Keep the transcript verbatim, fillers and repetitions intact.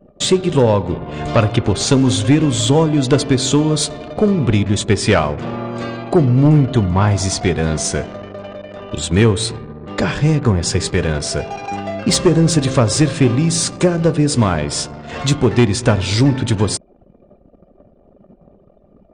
Chegue logo, para que possamos ver os olhos das pessoas com um brilho especial, com muito mais esperança. Os meus carregam essa esperança. Esperança de fazer feliz cada vez mais, de poder estar junto de você.